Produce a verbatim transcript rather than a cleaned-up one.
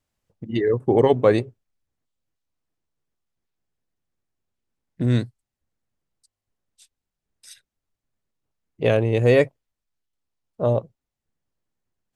دي في اوروبا دي. امم. يعني هي. اه.